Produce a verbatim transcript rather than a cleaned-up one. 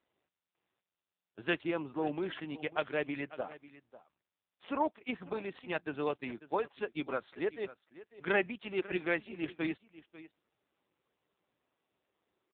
Затем злоумышленники ограбили дам. С рук их были сняты золотые кольца и браслеты. Грабители пригрозили, что если